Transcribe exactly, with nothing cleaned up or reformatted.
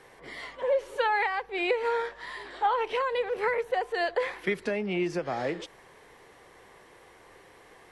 I'm so happy. Oh, I can't even process it. fifteen years of age.